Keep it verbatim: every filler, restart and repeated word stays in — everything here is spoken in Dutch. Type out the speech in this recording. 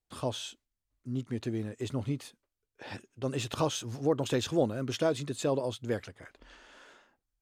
gas niet meer te winnen is nog niet... Dan is het gas, wordt nog steeds gewonnen. Een besluit is niet hetzelfde als de werkelijkheid.